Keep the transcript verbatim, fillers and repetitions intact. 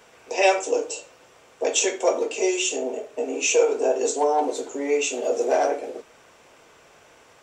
pamphlet by Chick Publication, and he showed that Islam was a creation of the Vatican.